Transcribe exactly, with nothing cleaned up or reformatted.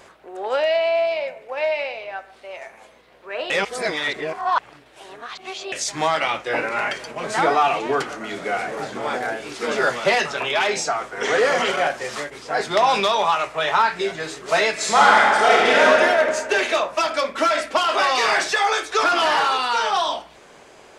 way, way up there. Radio. Yeah. It's smart out there tonight. I want to see a lot of work from you guys. Come on, guys. Put your heads on the ice out there. Yeah, you got this. Guys, we all know how to play hockey. Just play it smart. Get out there and stick 'em. Fuck 'em, Christ, pop. Get a show. Let's go. Come on.